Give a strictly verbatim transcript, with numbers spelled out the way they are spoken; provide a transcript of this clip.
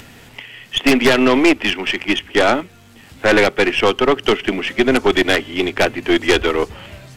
Στην διανομή της μουσικής πια, θα έλεγα περισσότερο, εκτός στη μουσική δεν έχω δει να έχει γίνει κάτι το ιδιαίτερο